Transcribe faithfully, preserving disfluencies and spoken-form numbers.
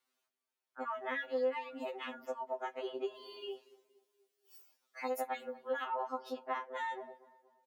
ก่อนหน้านี้ได้เรียนงานตัวปกติดีใครจะไปรู้ล่ะว่าเขาคิดแบบนั้น